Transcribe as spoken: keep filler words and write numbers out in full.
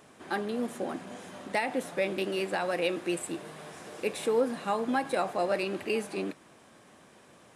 a new phone. That spending is our M P C. It shows how much of our increased income